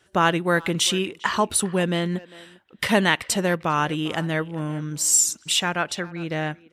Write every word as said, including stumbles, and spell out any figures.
body work, and she helps women connect to their body and their wombs. Shout out to Rita